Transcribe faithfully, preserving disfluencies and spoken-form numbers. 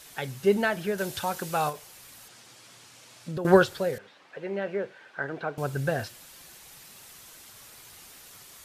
I did not hear them talk about the worst players. I did not hear. I heard them talk about the best.